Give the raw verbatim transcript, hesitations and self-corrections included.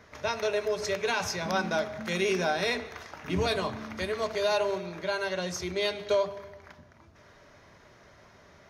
Dándole música. Gracias, banda querida, ¿eh? Y bueno, tenemos que dar un gran agradecimiento